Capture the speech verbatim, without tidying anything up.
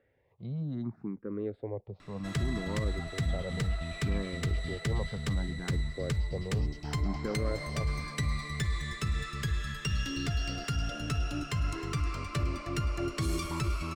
E, enfim, também eu sou uma pessoa muito teimosa, então, claramente, né, eu tenho uma personalidade forte também, então a, a